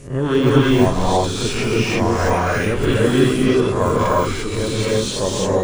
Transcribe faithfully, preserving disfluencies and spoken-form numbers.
Every heart, every field of our heart, every field of our heart,